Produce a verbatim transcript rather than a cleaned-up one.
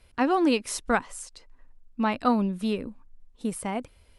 "I've only expressed my own view," he said.